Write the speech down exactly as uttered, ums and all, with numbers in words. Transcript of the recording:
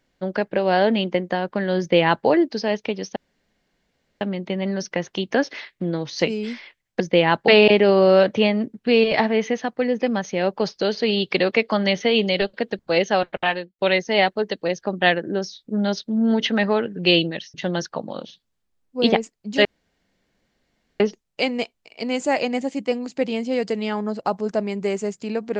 Nunca he probado ni he intentado con los de Apple. Tú sabes que ellos ta- también tienen los casquitos. No sé, Sí. los de Apple, pero tien- pe- a veces Apple es demasiado costoso y creo que con ese dinero que te puedes ahorrar por ese de Apple te puedes comprar los unos mucho mejor gamers, mucho más cómodos. Y ya. Pues yo en, en esa, en esa sí tengo experiencia. Yo tenía unos Apple también de ese estilo, pero